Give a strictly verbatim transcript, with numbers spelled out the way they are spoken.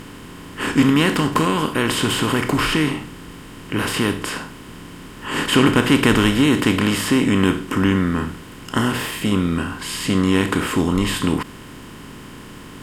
Une miette encore, elle se serait couchée, l'assiette. Sur le papier quadrillé était glissée une plume, infime signet que fournissent nos